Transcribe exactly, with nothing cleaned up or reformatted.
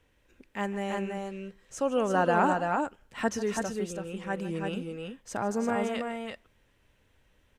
And then, and then sorted all that out, out, had to do had stuff to do stuff uni, had uni, had uni. So I was on my, my